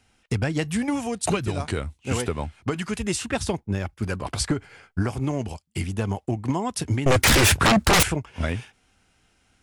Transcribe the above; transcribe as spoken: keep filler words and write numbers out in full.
Eh ben, il y a du nouveau de ce côté-là. Quoi donc, justement? Ouais. Bah, du côté des super centenaires, tout d'abord, parce que leur nombre, évidemment, augmente, mais ne crève plus le plafond. Oui.